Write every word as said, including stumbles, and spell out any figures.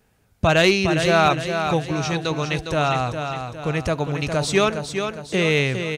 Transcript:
Para ir ya concluyendo con esta, con esta comunicación, eh,